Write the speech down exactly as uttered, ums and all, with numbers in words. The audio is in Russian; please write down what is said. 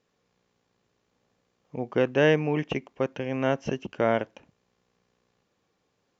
угадай мультик по тринадцать карт